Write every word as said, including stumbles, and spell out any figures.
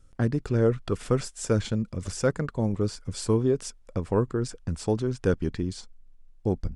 I declare the first session of the Second Congress of Soviets of Workers and Soldiers' Deputies open.